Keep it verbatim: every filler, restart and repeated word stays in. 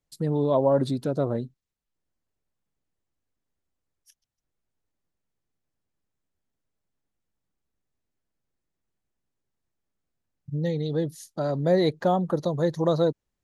इसने वो अवार्ड जीता था भाई। नहीं नहीं भाई, अ, मैं एक काम करता हूँ भाई, थोड़ा सा